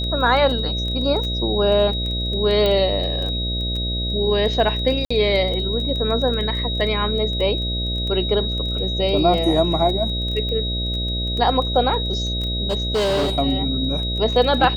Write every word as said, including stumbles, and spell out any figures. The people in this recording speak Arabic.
معايا الاكسبيرينس و... و... وشرحت لي وجهة النظر من الناحية التانية عاملة ازاي والرجالة بتفكر ازاي. اقتنعتي اهم حاجة؟ فكرة لا ما اقتنعتش بس الحمد لله. بس انا بحكي